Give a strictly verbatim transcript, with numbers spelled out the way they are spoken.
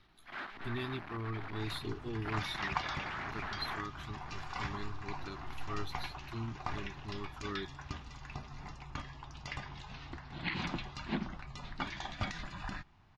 Anani probably also oversaw the construction of Amenhotep's first tomb and mortuary.